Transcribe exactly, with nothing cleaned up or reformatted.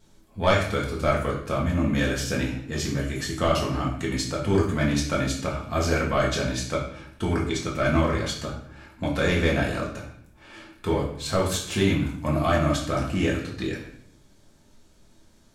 Vaihtoehto tarkoittaa minun mielestäni esimerkiksi kaasun hankkimista Turkmenistanista, Azerbaidžanista, Turkista tai Norjasta, mutta ei Venäjältä. Tuo South Stream on ainoastaan kiertotie.